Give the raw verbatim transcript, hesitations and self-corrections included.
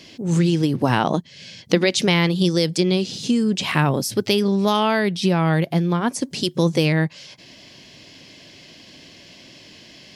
really well. The rich man, he lived in a huge house with a large yard and lots of people there.